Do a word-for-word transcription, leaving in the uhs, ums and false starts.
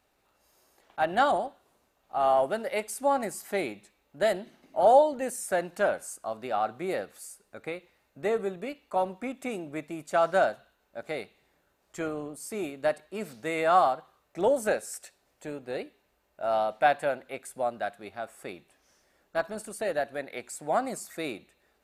And now, uh, when the X one is fed, then all these centers of the R B Fs, okay, they will be competing with each other, okay, to see that if they are closest to the uh, pattern X one that we have fed. That means to say that when X one is fed,